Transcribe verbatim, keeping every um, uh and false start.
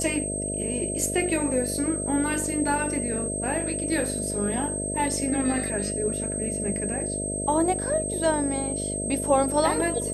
şey istek yolluyorsun, onlar seni davet ediyorlar ve gidiyorsun sonra. Her şeyini onlar karşılıyor uçak biletine kadar. Aa ne kadar güzelmiş. Bir form falan mı Evet.